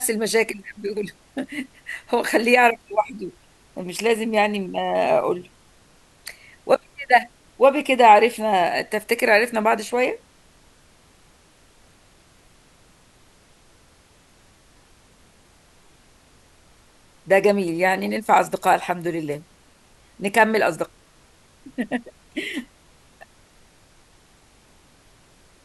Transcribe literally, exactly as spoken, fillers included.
المشاكل زي ما بيقولوا. هو خلّيه يعرف لوحده، مش لازم يعني م أقول له. وبكده وبكده عرفنا تفتكر عرفنا بعض شوية؟ ده جميل، يعني ننفع أصدقاء الحمد لله. نكمّل أصدقا